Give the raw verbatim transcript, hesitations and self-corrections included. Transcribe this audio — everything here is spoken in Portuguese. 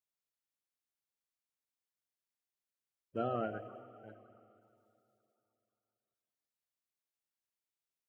Da hora.